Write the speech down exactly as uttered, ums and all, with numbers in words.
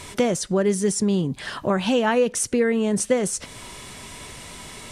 this. What does this mean? Or, hey, I experienced this.